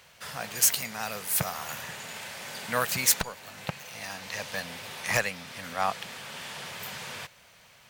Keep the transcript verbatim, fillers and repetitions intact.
I just came out of uh, northeast Portland and have been heading en route